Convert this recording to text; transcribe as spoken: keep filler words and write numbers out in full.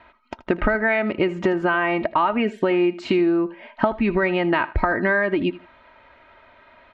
The program is designed, obviously, to help you bring in that partner that you